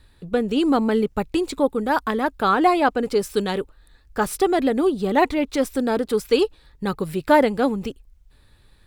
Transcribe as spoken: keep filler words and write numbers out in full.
సిబ్బంది మమ్మల్ని పట్టించుకోకుండా అలా కాలయాపన చేస్తున్నారు, కస్టమర్లను ఎలా ట్రీట్ చేస్తున్నారో చూస్తే నాకు వికారంగా ఉంది.